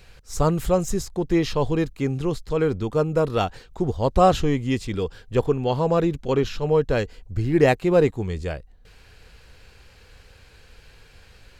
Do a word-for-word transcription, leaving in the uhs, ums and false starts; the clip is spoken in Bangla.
সান ফ্রান্সিসকোতে শহরের কেন্দ্রস্থলের দোকানদাররা খুব হতাশ হয়ে গিয়েছিল যখন মহামারীর পরের সময়টায় ভিড় একেবারে কমে যায়।